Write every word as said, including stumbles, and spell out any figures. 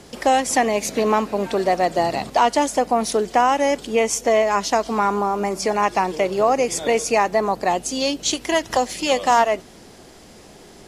Să ne exprimăm punctul de vedere. Această consultare este, așa cum am menționat anterior, expresia democrației și cred că fiecare